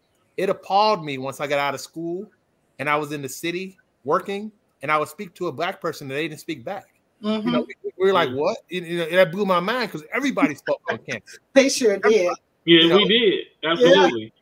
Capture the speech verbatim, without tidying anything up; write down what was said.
It appalled me once I got out of school and I was in the city working and I would speak to a black person and they didn't speak back. Mm-hmm. You know, we were like, what? You know, that blew my mind because everybody spoke on campus. They sure did. Yeah, you know? We did. Absolutely.